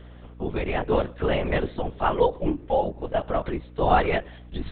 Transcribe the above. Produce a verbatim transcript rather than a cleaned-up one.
O vereador Clemerson falou um pouco da própria história de